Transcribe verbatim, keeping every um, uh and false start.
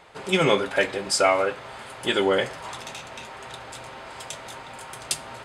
even though they're pegged in solid either way.